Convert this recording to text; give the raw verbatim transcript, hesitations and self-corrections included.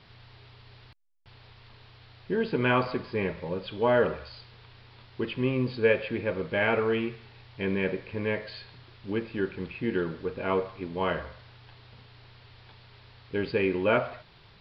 Here's a mouse example. It's wireless, which means that you have a battery and that it connects with your computer without a wire. There's a left